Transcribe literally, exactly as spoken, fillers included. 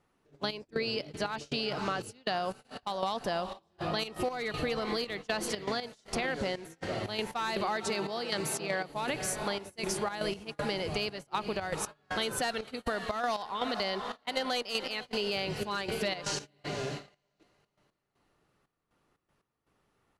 Lane three, Dashi Mazudo, Palo Alto. Lane four, your prelim leader, Justin Lynch, Terrapins. Lane five, R J Williams, Sierra Aquatics. Lane six, Riley Hickman, Davis, Aquadarts. Lane seven, Cooper Burrell, Almaden. And in lane eight, Anthony Yang, Flying Fish.